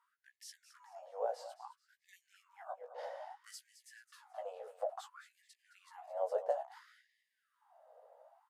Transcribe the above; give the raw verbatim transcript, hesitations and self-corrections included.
since in the U S as well, mainly in Europe. This means that any Volkswagens, Audis, and anything else like that